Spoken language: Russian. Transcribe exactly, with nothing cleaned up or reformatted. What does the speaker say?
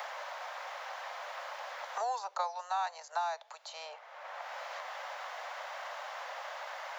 музыка луна не знает пути.